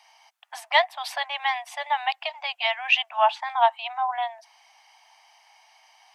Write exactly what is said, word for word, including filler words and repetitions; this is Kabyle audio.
zgan ttwassan iman-nsen am wakken d agerruj i d-weṛten ɣef yimawlan-nsen.